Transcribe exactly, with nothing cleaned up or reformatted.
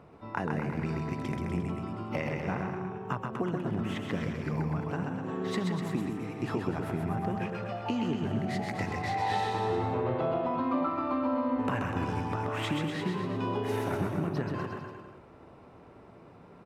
αλεημίδη και μνήμη, έργα από όλα τα μουσικά ιδιώματα σε μορφή ηχογραφήματος ή ζωντανής εκτέλεσης. Παραγωγή παρουσίαση Θάνο Ματζάλα.